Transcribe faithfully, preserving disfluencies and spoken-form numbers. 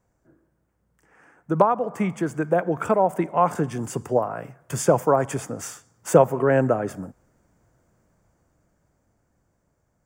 The Bible teaches that that will cut off the oxygen supply to self-righteousness, self-aggrandizement.